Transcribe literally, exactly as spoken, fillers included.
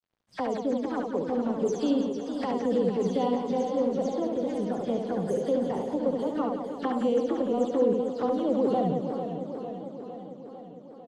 Tại trường trung học phổ thông Hoàng Diệu Chi, tại thời điểm kiểm tra, nhà trường vẫn chưa tiến hành dọn dẹp tổng vệ sinh tại khu vực lớp học, bàn ghế không được lau chùi, có nhiều bụi bẩn.